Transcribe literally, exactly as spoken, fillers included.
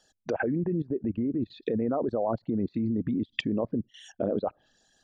the houndings that they gave us, and then that was the last game of the season. They beat us two nothing, and it was a